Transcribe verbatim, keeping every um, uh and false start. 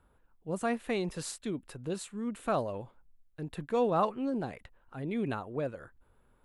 Was I fain to stoop to this rude fellow, and to go out in the night, I knew not whither?